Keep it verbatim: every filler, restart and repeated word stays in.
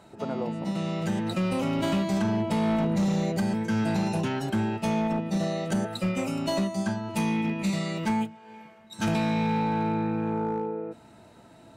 Panaloko.